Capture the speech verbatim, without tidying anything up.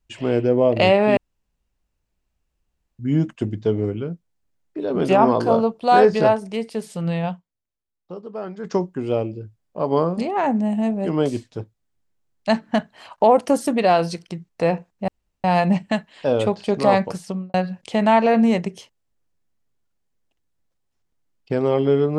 Çalışmaya devam etti. Evet. Büyüktü bir de böyle. Bilemedim Cam valla. kalıplar Neyse. biraz geç ısınıyor. Tadı bence çok güzeldi. Ama Yani güme evet. gitti. Ortası birazcık gitti. Yani çok Evet. Ne çöken yapalım? kısımları. Kenarlarını yedik. Kenarlarını